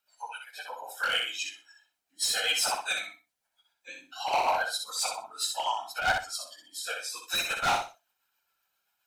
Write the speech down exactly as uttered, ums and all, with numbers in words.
or like a typical phrase, you, you say something and pause where someone responds back to something you say. So think about